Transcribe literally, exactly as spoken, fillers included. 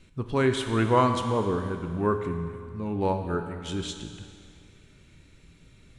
The place where Yvonne's mother had been working no longer existed.